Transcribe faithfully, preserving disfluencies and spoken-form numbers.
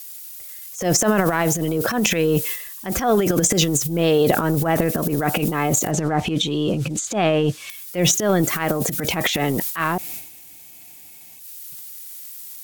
So if someone arrives in a new country, until a legal decision is made on whether they'll be recognized as a refugee and can stay, they're still entitled to protection at